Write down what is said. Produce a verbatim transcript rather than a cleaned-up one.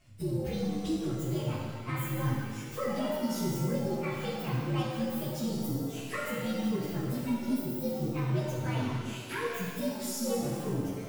People together as one. Forget issues within Africa, like food security. How to get food from different places if you are wet fire. How to take share the food.